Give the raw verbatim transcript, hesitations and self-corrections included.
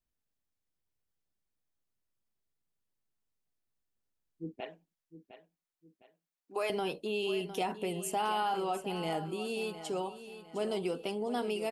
Bueno, ¿y qué has pensado? ¿A quién le has dicho? Bueno, yo tengo una amiga